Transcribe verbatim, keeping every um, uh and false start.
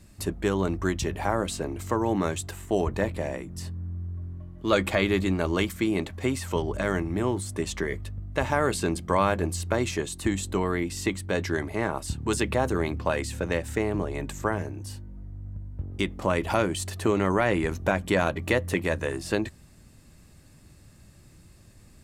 to Bill and Bridget Harrison for almost four decades. Located in the leafy and peaceful Erin Mills district, the Harrisons' bright and spacious two-storey, six-bedroom house was a gathering place for their family and friends. It played host to an array of backyard get-togethers and